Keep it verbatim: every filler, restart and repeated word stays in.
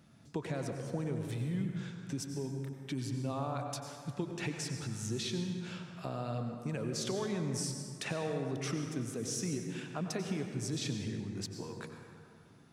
book has a point of view. This book does not, this book takes a position. Um, you know, historians tell the truth as they see it. I'm taking a position here with this book.